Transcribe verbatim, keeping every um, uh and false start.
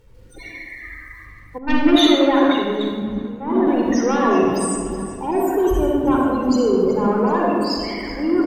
My introduction, memory drives. Everything that we do in our lives, we